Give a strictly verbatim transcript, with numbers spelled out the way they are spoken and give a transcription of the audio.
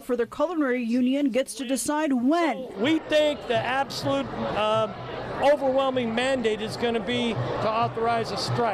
For the culinary union gets to decide when. We think the absolute uh, overwhelming mandate is going to be to authorize a strike.